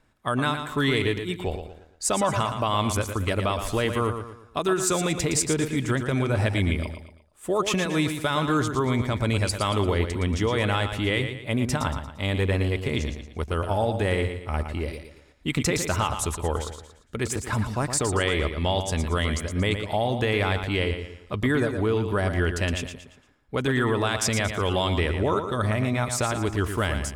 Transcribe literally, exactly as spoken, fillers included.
are not created equal. Some are hot bombs that forget about flavor, others only taste good if you drink them with a heavy meal. Fortunately, Founders Brewing Company has found a way to enjoy an I P A anytime and at any occasion with their all-day I P A. You can taste the hops, of course, but it's the complex array of malts and grains that make all-day I P A a beer that will grab your attention. Whether you're relaxing after a long day at work or hanging outside with your friends,